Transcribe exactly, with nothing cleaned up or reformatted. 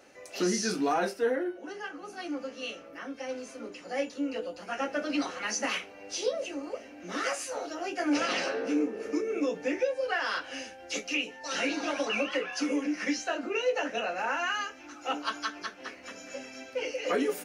So he just lies to her? 俺がごさいの時、南海に住む巨大金魚と戦った時の話だ。金魚？まず驚いたのは、糞のでかさだ。てっきり大陸だと思って上陸したぐらいだからな。Are you